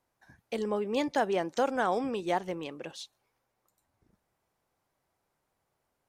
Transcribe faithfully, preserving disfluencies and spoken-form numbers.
El movimiento había en torno a un millar de miembros.